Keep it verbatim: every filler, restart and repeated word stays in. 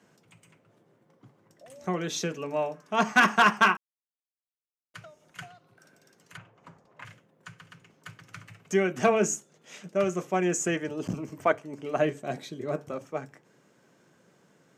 Holy shit, Lamal. Dude, that was that was the funniest save in fucking life, actually. What the fuck?